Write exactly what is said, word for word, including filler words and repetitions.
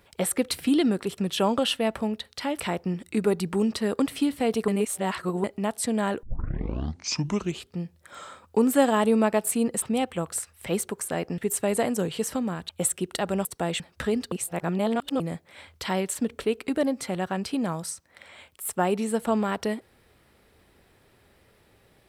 Es gibt viele Möglichkeiten mit Genreschwerpunkt, Teilkeiten über die bunte und vielfältige Netzwerke national zu berichten. Unser Radiomagazin ist mehr Blogs, Facebook-Seiten, beispielsweise ein solches Format. Es gibt aber noch Beispiele Print und Instagram, teils mit Blick über den Tellerrand hinaus. Zwei dieser Formate